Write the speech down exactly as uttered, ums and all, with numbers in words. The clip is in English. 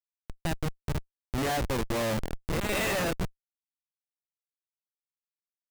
never will. Yeah.